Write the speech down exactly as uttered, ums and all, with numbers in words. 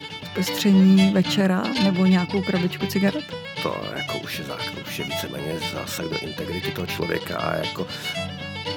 pestření večera nebo nějakou krabičku cigaret? To jako už je, už je víceméně zásah do integrity toho člověka a jako